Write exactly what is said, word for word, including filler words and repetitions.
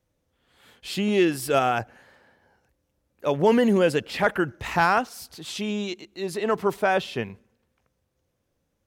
She is uh, a woman who has a checkered past. She is in a profession